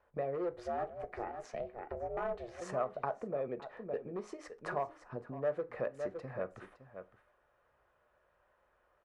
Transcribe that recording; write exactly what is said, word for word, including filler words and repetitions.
Mary observed the curtsy and reminded herself at the moment that Missus Toff had never curtsied to her before.